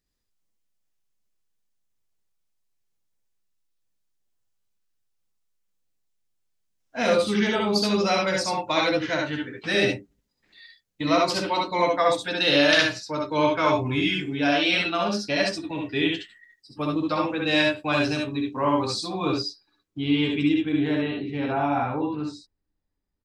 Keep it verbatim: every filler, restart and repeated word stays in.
É, eu sugiro você usar a versão paga do ChatGPT, e lá você pode colocar os P D Fs, pode colocar o livro, e aí ele não esquece do contexto. Você pode botar um P D F com exemplo de provas suas e pedir para ele gerar outras.